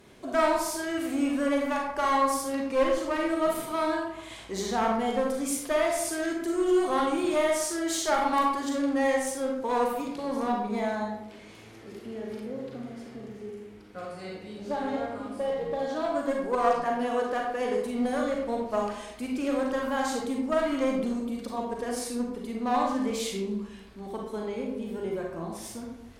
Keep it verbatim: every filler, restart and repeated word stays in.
Danse, vive les vacances, quel joyeux refrain, jamais de tristesse, toujours en liesse, charmante jeunesse, profitons-en bien. Et puis il y avait l'autre, comment ça s'appelait ? Jamais coupette ta jambe de bois, ta mère t'appelle, tu ne réponds pas, tu tires ta vache, tu bois du lait doux, tu trempes ta soupe, tu manges des choux. Vous reprenez, vive les vacances.